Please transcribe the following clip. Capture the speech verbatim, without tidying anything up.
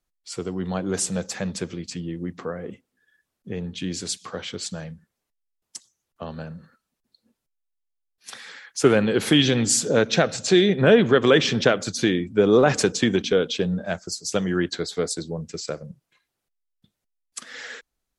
so that we might listen attentively to you, we pray. In Jesus' precious name. Amen. So then, Ephesians uh, chapter two, no, Revelation chapter two, the letter to the church in Ephesus. Let me read to us verses one to seven.